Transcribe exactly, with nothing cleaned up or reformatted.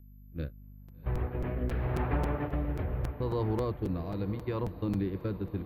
لا. تظاهرات عالمية رفضا لإبادة